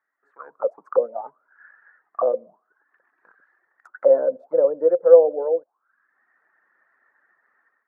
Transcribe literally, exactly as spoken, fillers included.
right? That's what's going on. Um, and, you know, in data parallel world,